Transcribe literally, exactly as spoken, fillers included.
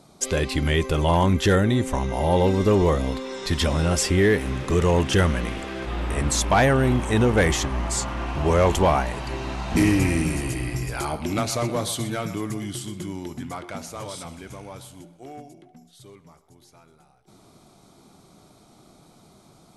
that you made the long journey from all over the world to join us here in good old Germany. Inspiring innovations worldwide.